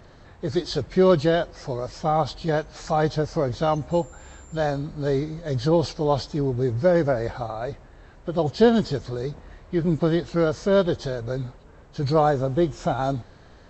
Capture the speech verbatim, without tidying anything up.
If it's a pure jet for a fast jet fighter, for example, then the exhaust velocity will be very, very high. But alternatively, you can put it through a further turbine to drive a big fan